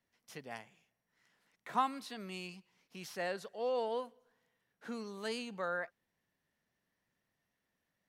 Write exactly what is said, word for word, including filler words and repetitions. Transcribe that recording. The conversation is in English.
today. Come to me, he says, all who labor